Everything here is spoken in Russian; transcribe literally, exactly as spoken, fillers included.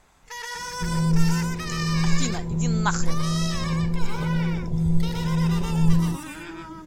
Афина, иди нахрен.